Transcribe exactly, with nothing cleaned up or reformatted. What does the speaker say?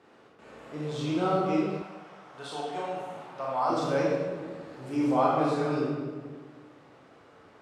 In China gilt das Opium damals weg wie warmes Öl.